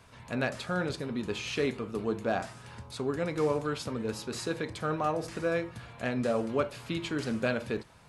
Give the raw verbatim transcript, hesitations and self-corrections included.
And that turn is going to be the shape of the wood bat. So we're going to go over some of the specific turn models today and uh, what features and benefits